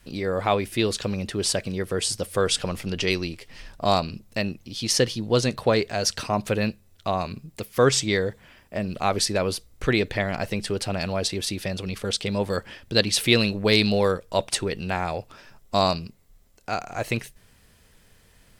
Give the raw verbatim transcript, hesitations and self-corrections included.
year, or how he feels coming into his second year versus the first coming from the J League. Um, and he said he wasn't quite as confident um, the first year, and obviously that was pretty apparent, I think, to a ton of N Y C F C fans when he first came over, but that he's feeling way more up to it now. Um, I think